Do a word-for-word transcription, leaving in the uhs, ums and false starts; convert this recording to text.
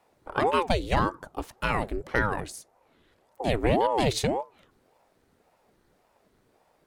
under the yoke of arrogant powers. They ran a nation